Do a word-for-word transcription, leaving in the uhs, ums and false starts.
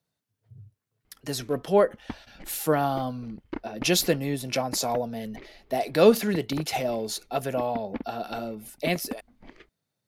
There's a report from uh, Just the News and John Solomon that go through the details of it all, uh, of ans-